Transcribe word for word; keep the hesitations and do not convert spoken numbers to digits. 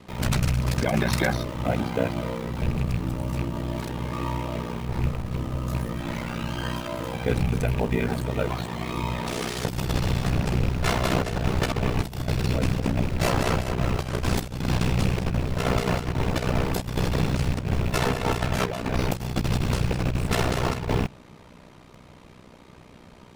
Behind us, Jess. Oh, he's dead. Goes to the dead body and it's got loads.